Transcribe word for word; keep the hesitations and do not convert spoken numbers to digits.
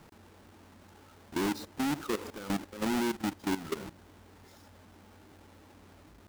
We speak of them only with children.